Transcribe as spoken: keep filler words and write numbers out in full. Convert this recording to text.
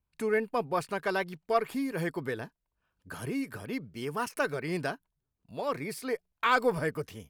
रेस्टुरेन्टमा बस्नका लागि पर्खिरहेको बेला घरिघरि बेवास्ता गरिँदा म रिसले आगो भएको थिएँ।